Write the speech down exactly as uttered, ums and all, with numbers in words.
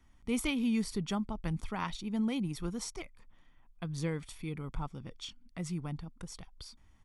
They say he used to jump up and thrash even ladies with a stick," observed Fyodor Pavlovitch as he went up the steps.